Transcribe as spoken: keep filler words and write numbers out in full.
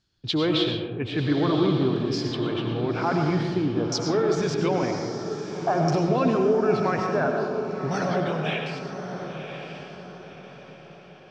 Situation. It should be, what do we do in this situation, Lord? How do you see this? Where is this going? As the one who orders my steps, where do I go next?